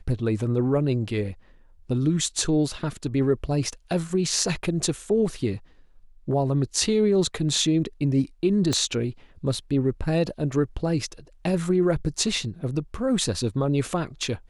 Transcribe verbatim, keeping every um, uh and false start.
rapidly than the running gear. The loose tools have to be replaced every second to fourth year, while the materials consumed in the industry must be repaired and replaced at every repetition of the process of manufacture.